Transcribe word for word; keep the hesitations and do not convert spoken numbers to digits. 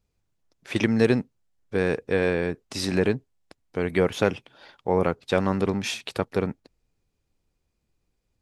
filmlerin ve e, dizilerin böyle görsel olarak canlandırılmış kitapların